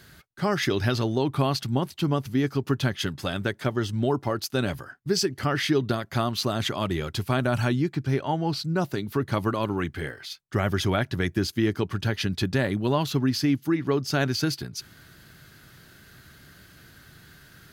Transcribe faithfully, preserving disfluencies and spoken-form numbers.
CarShield has a low-cost month-to-month vehicle protection plan that covers more parts than ever. Visit carshield.com slash audio to find out how you could pay almost nothing for covered auto repairs. Drivers who activate this vehicle protection today will also receive free roadside assistance.